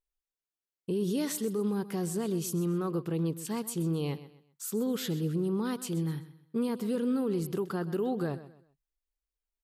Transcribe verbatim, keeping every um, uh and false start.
И если бы мы оказались немного проницательнее, слушали внимательно, не отвернулись друг от друга,